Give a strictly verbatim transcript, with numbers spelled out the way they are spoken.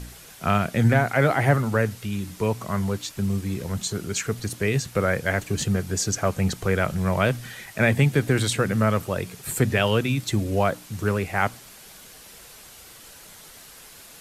Uh, and that I, I haven't read the book on which the movie, on which the, the script is based, but I, I have to assume that this is how things played out in real life. And I think that there's a certain amount of like fidelity to what really happened.